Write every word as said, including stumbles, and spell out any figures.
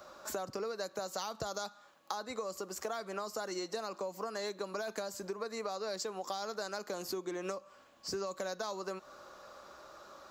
saarto la wadaagta asxaabtaada adigoo subscribe inoo saariyo channelka oo furan ee gambalaalka si durbadii baad u heshay muuqaaladan halkan soo gelino sidoo kale daawada